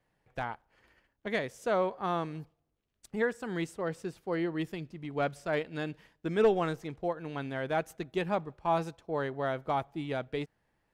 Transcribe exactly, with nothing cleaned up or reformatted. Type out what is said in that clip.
that. Okay, so um, here's some resources for you, RethinkDB website, and then the middle one is the important one there. That's the GitHub repository where I've got the uh, basic